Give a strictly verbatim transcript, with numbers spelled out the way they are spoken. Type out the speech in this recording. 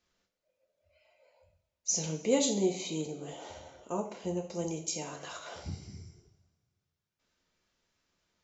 зарубежные фильмы об инопланетянах